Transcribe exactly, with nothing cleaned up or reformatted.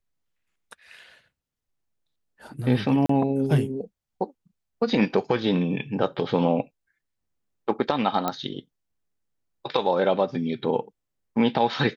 なで、その、ので、はい。こ個人と個人だと、その、極端な話、言葉を選ばずに言うと、踏み倒され